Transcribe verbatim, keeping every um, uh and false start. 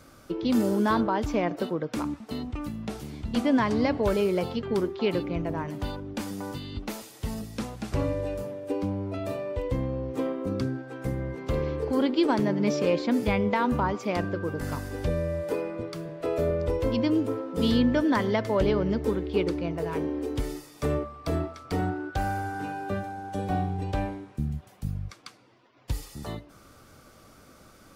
ഇതിലേക്ക് മൂന്നാം പാൽ ചേർത്ത് കൊടുക്കാം. ഇത് നല്ല പോലെ ഇളക്കി കുറുക്കിയെടുക്കേണ്ടതാണ്. കുറുകി വന്നതിന് ശേഷം രണ്ടാം പാൽ ചേർത്ത് കൊടുക്കാം. ഇതും വീണ്ടും നല്ല പോലെ ഒന്ന് കുറുക്കിയെടുക്കേണ്ടതാണ്.